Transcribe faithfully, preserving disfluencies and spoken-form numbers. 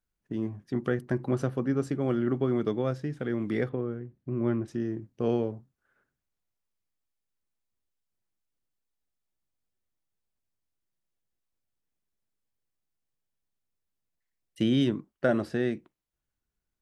Sí, siempre están como esas fotitos así como el grupo que me tocó así, sale un viejo, eh, un buen así, todo. Sí, ta, no sé,